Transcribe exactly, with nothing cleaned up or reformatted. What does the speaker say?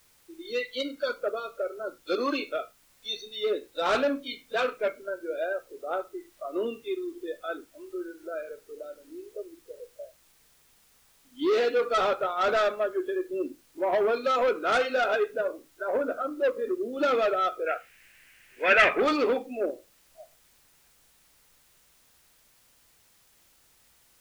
ये इनका तबाह करना जरूरी था। इसलिए जालिम की जड़ कटना जो है खुदा के कानून की रूह से अल्हम्दुलिल्लाह रब्बिल आलमीन का मुस्तहक है। ये है जो कहा था आला अम्मा युशरिकून व हुवल्लाहु ला इलाहा इल्ला हु लहुल हम्दु फिल ऊला वल आखिरा व लहुल हुक्मु।